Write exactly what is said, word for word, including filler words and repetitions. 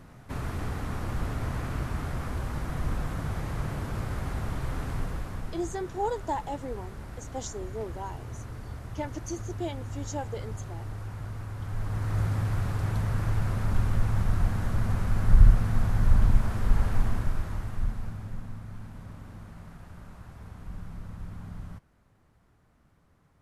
It is important that everyone, especially little guys, can participate in the future of the internet.